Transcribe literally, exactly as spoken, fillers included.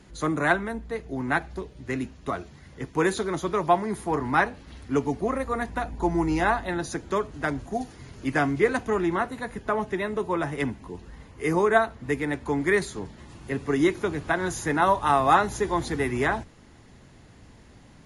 Son realmente un acto delictual. Es por eso que nosotros vamos a informar lo que ocurre con esta comunidad en el sector de Ancud y también las problemáticas que estamos teniendo con las EMCO. Es hora de que en el Congreso el proyecto que está en el Senado avance con celeridad